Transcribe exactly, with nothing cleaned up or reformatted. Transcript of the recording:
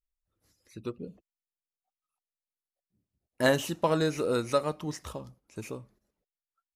s'il te plaît. Ainsi parlait Z- euh, Zarathustra, c'est ça.